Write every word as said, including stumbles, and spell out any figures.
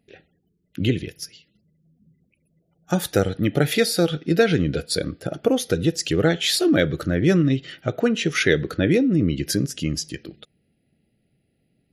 Гельвеций. Автор не профессор и даже не доцент, а просто детский врач, самый обыкновенный, окончивший обыкновенный медицинский институт.